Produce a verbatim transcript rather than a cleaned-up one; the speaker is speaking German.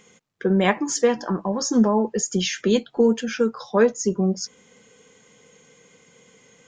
Bemerkenswert am Außenbau ist die spätgotische Kreuzigungsgruppe.